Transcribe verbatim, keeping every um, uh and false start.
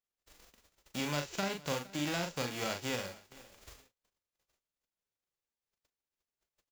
You must try tortillas while you are here.